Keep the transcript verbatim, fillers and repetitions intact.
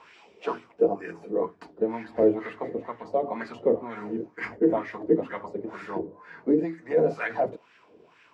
Tēl iet braukt. Ja mums pavyzdžiui kažkas kažką pasako, mēs iškart norim jį peršokti kažką pasakyti atgal. We think the other side have to